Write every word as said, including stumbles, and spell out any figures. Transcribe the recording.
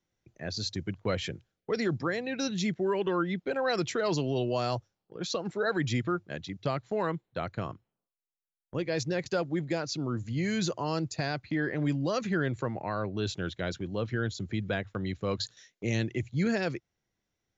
Ask a stupid question. Whether you're brand new to the Jeep world or you've been around the trails a little while, well, there's something for every Jeeper at Jeep Talk Forum dot com. All right, guys, next up, we've got some reviews on tap here, and we love hearing from our listeners, guys. We love hearing some feedback from you folks. And if you have